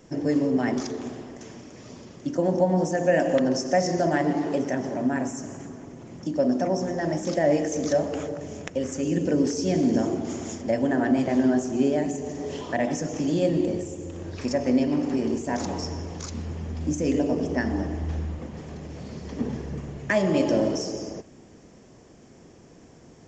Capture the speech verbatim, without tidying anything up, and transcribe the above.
nos fue muy mal. ¿Y cómo podemos hacer para, cuando nos está yendo mal, el transformarse? Y cuando estamos en una meseta de éxito, el seguir produciendo de alguna manera nuevas ideas para que esos clientes que ya tenemos, fidelizarlos y seguirlos conquistando. Hay métodos.